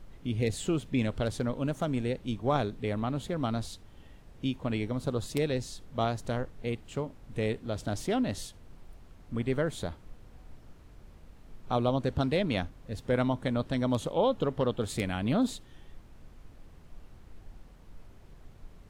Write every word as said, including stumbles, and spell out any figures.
Y Jesús vino para hacernos una familia igual de hermanos y hermanas. Y cuando lleguemos a los cielos va a estar hecho de las naciones, muy diversa. Hablamos de pandemia. Esperamos que no tengamos otro por otros cien años.